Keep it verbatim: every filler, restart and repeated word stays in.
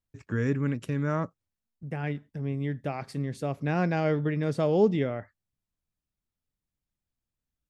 fifth grade when it came out. Now, I mean, you're doxing yourself now. Now everybody knows how old you are.